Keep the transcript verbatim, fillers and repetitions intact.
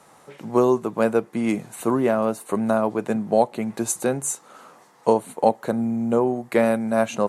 What will the weather be three hours from now within walking distance of Okanogan National Park?